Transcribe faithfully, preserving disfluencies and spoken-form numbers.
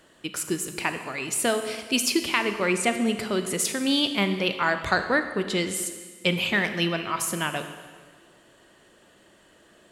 exclusive categories. So these two categories definitely coexist for me, and they are part work, which is inherently what an ostinato